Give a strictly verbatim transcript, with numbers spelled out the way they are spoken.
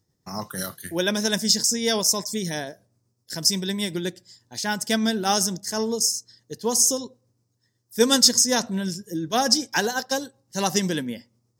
آه اوكي اوكي ولا مثلا في شخصيه وصلت فيها خمسين بالمية يقول لك عشان تكمل لازم تخلص توصل ثمان شخصيات من الباجي على الاقل ثلاثين بالمية